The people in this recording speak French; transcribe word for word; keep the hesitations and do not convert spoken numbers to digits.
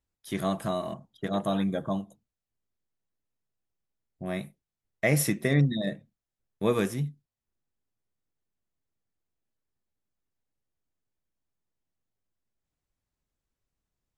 qui rentre en, qui rentre en ligne de compte. Ouais. Hey, c'était une. Ouais, vas-y.